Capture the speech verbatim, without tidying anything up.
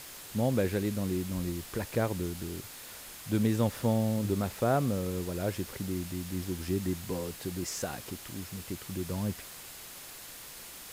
Bon, ben, j'allais dans les, dans les placards de, de, de mes enfants, de ma femme. Euh, voilà, j'ai pris des, des, des objets, des bottes, des sacs et tout. Je mettais tout dedans et puis